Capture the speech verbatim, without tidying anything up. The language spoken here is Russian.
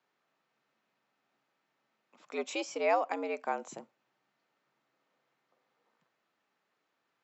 включи сериал американцы